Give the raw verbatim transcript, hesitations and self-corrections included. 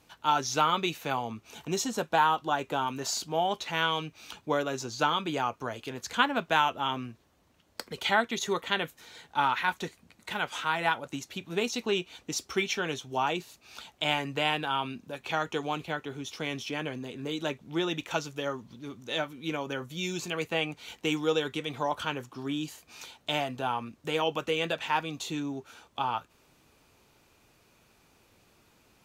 uh, zombie film, and this is about like um, this small town where there's a zombie outbreak, and it's kind of about um, the characters who are kind of uh, have to kind of hide out with these people. Basically, this preacher and his wife, and then um, the character, one character who's transgender, and they, and they like really because of their, their, you know, their views and everything, they really are giving her all kind of grief, and um, they all, but they end up having to. Uh,